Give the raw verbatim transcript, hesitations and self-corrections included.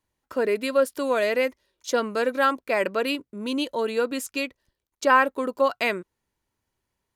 खरेदी वस्तू वळेरेंत शंबर gram Cadbury mini Oreo biscuit, चार कु़डको एम.